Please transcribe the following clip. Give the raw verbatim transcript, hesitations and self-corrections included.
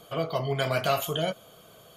com una metàfora